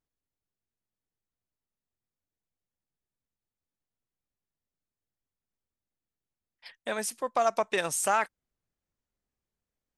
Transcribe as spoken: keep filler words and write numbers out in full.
É, mas se for parar pra pensar,